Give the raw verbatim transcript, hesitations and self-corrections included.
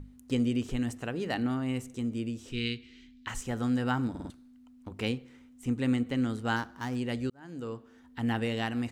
quien dirige nuestra vida, no es quien dirige hacia dónde vamos, ¿ok? Simplemente nos va a ir ayudando a navegar mejor